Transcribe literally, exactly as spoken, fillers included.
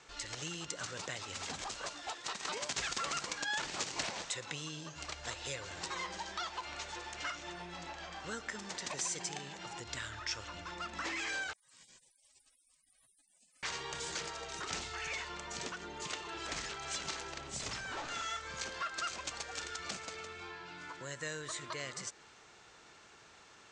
to lead a rebellion, to be a hero. Welcome to the city of the downtrodden. Where those who dare to